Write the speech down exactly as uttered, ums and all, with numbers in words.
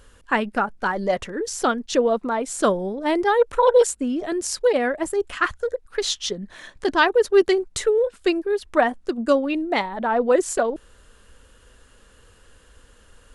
I got thy letters, Sancho of my soul, and I promise thee and swear as a Catholic Christian that I was within two fingers' breadth of going mad, I was so